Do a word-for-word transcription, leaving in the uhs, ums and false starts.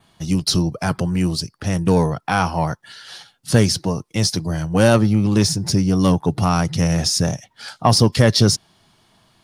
YouTube, Apple Music, Pandora, iHeart, Facebook, Instagram, wherever you listen to your local podcasts at. Also catch us